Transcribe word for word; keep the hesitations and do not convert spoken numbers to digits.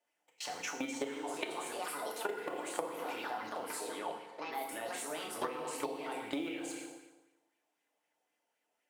想出一些有意思的最有创意的动作。Let's brainstorm ideas.